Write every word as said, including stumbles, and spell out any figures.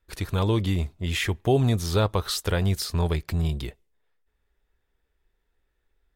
к технологии еще помнит запах страниц новой книги.